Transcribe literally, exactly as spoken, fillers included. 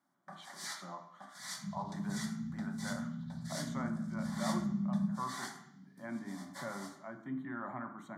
So I'll leave it leave it there. I just thought that, that was a perfect ending because I think you're one hundred percent